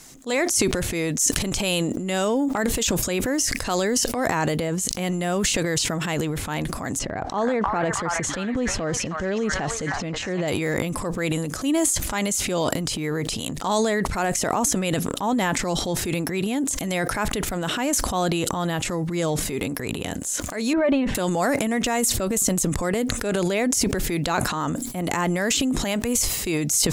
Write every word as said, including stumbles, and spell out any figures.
Laird superfoods contain no artificial flavors, colors, or additives, and no sugars from highly refined corn syrup. All Laird products are sustainably sourced and thoroughly tested to ensure that you're incorporating the cleanest, finest fuel into your routine. All Laird products are also made of all-natural whole food ingredients, and they are crafted from the highest quality, all-natural, real food ingredients. Are you ready to feel more energized, focused, and supported? Go to laird superfood dot com and add nourishing plant-based foods to